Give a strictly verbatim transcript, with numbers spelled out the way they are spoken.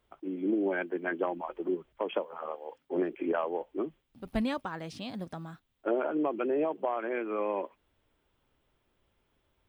ဒီလူဝင်တဲ့နေကြောင်းမှာသူတို့ထောက်လျှောက်တာပေါ့ဝင်နေကြရပေါ့နော်ဘယ်နှယောက်ပါလဲရှင်အလုပ်သမားအဲအဲ့မှာဘယ်နှယောက်ပါလဲဆိုတော့